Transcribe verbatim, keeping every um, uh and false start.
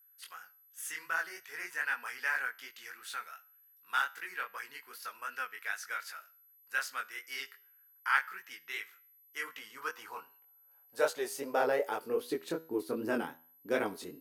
सिम्बाले धेरैजना महिला र केटीहरूसँग मातृ र बहिनीको सम्बन्ध विकास गर्छ, जसमध्ये एक आकृति डेभ एउटी युवती हुन् जसले सिम्बालाई आफ्नो शिक्षकको सम्झना गराउँछिन्।